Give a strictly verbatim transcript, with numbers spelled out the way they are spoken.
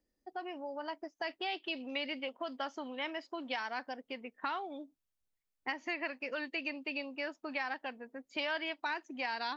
तो कभी वो वाला किस्सा क्या है कि मेरी देखो दस उंगलियां, मैं इसको ग्यारह करके दिखाऊं? ऐसे करके उल्टी गिनती गिन के उसको ग्यारह कर देते, छह और ये पांच, ग्यारह।